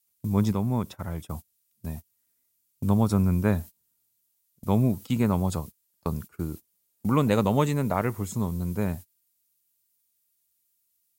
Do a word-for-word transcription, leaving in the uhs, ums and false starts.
뭔지 너무 잘 알죠. 네. 넘어졌는데 너무 웃기게 넘어졌던 그 물론 내가 넘어지는 나를 볼 수는 없는데